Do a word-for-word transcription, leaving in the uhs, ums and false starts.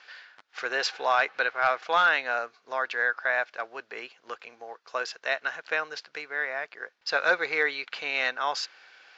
for this flight, but if I were flying a larger aircraft, I would be looking more close at that, and I have found this to be very accurate. So over here you can also